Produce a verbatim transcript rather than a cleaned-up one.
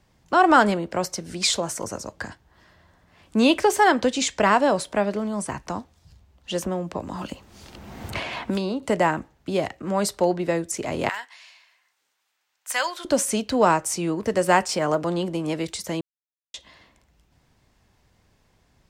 Normálne mi proste vyšla slza z oka. Niekto sa nám totiž práve ospravedlnil za to, že sme mu pomohli. My, teda je môj spolubývajúci a ja, celú túto situáciu, teda zatiaľ, lebo nikdy nevie, či sa im